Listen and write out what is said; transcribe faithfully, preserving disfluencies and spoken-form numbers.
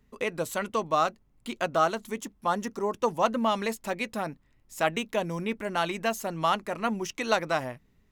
ਇਹ ਦੱਸਣ ਤੋਂ ਬਾਅਦ ਕਿ ਅਦਾਲਤ ਵਿੱਚ ਪੰਜ ਕਰੋੜ ਤੋਂ ਵੱਧ ਮਾਮਲੇ ਸਥਗਿਤ ਹਨ, ਸਾਡੀ ਕਾਨੂੰਨੀ ਪ੍ਰਣਾਲੀ ਦਾ ਸਨਮਾਨ ਕਰਨਾ ਮੁਸ਼ਕਿਲ ਲੱਗਦਾ ਹੈ।